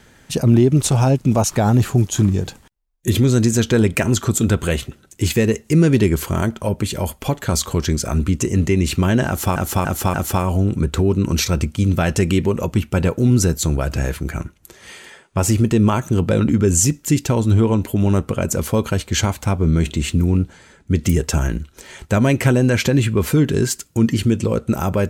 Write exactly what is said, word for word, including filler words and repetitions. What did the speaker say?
am Leben zu halten, was gar nicht funktioniert. Ich muss an dieser Stelle ganz kurz unterbrechen. Ich werde immer wieder gefragt, ob ich auch Podcast-Coachings anbiete, in denen ich meine Erfahr- Erfahr- Erfahr- Erfahrungen, Methoden und Strategien weitergebe und ob ich bei der Umsetzung weiterhelfen kann. Was ich mit dem Markenrebell und über siebzigtausend Hörern pro Monat bereits erfolgreich geschafft habe, möchte ich nun mit dir teilen. Da mein Kalender ständig überfüllt ist und ich mit Leuten arbeite,